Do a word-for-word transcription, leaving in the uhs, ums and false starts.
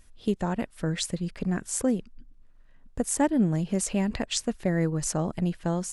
He thought at first that he could not sleep, but suddenly his hand touched the fairy whistle and he fell asleep.